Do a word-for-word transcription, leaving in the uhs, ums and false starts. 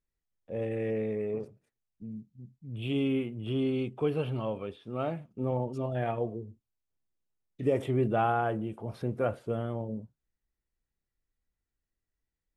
é, de, de coisas novas, não é? Não, não é algo criatividade, concentração.